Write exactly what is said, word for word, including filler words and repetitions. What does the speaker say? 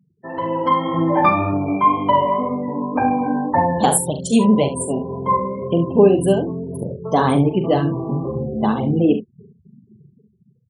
Perspektivenwechsel. Impulse für deine Gedanken, dein Leben.